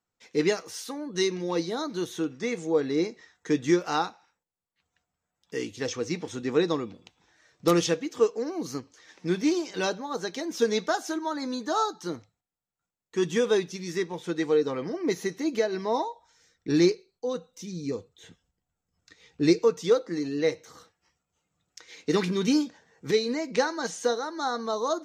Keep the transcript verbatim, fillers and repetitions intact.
eh bien, sont des moyens de se dévoiler que Dieu a et qu'il a choisi pour se dévoiler dans le monde. Dans le chapitre onze, nous dit le Admor Hazaken, ce n'est pas seulement les midot que Dieu va utiliser pour se dévoiler dans le monde, mais c'est également les otiyot. Les otiyot, les lettres. Et donc il nous dit, Veine gam asara ma'amarot